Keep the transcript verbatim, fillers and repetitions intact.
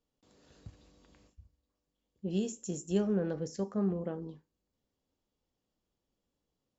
вести сделано на высоком уровне